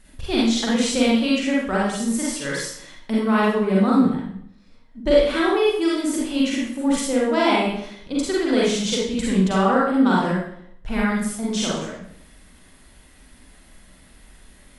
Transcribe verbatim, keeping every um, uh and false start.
Pinch understand hatred of brothers and sisters and rivalry among them. But how many feelings of hatred force their way into the relationship between daughter and mother, parents and children?